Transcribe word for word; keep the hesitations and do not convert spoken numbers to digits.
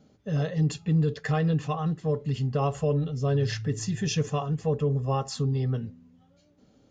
Er entbindet keinen Verantwortlichen davon, seine spezifische Verantwortung wahrzunehmen.